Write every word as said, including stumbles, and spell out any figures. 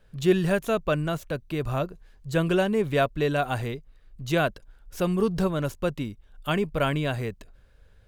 जिल्ह्याचा पन्नास टक्के भाग जंगलाने व्यापलेला आहे, ज्यात समृद्ध वनस्पती आणि प्राणी आहेत.